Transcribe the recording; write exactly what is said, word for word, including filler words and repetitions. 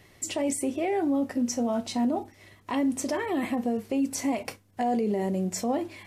It's Tracy here and welcome to our channel. And today I have a VTech early learning toy,